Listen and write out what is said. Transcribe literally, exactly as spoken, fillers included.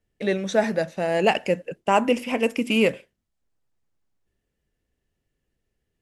للمشاهدة، فلا كانت تعدل فيه حاجات كتير.